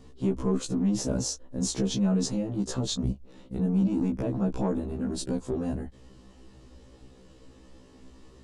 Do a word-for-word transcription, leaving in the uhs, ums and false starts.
He approached the recess, and stretching out his hand, he touched me, and immediately begged my pardon in a respectful manner.